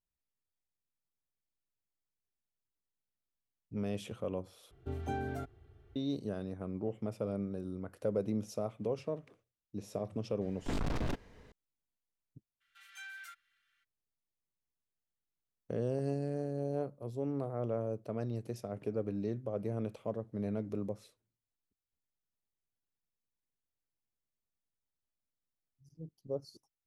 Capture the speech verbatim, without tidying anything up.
ماشي خلاص. في يعني هنروح مثلا المكتبة دي من الساعة حداشر للساعة اتناشر ونص. آه، أظن على تمانية تسعة كده بالليل، بعديها نتحرك من هناك بالباص. بالظبط بس.